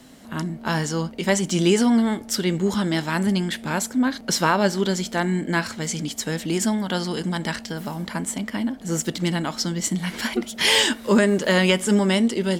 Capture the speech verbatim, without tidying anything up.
an. Also, ich weiß nicht, die Lesungen zu dem Buch haben mir wahnsinnigen Spaß gemacht. Es war aber so, dass ich dann nach, weiß ich nicht, zwölf Lesungen oder so irgendwann dachte, warum tanzt denn keiner? Also es wird mir dann auch so ein bisschen langweilig. Und äh, jetzt im Moment über,